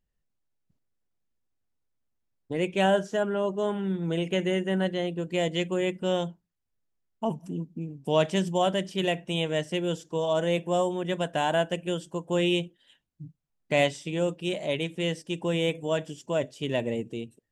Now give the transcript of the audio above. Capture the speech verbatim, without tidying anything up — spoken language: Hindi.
मेरे ख्याल से हम लोगों को मिलके दे देना चाहिए, क्योंकि अजय को एक वॉचेस बहुत अच्छी लगती हैं वैसे भी उसको, और एक बार वो मुझे बता रहा था कि उसको कोई कैसियो की एडिफेस की कोई एक वॉच उसको अच्छी लग रही थी।